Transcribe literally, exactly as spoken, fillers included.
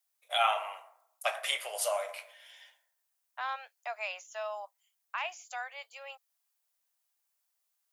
um, like PeopleZoic? Um, okay, so I started doing